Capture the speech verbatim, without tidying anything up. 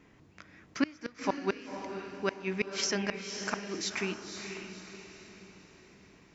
Please look for Wade when you reach Sungai Bakar Road Street.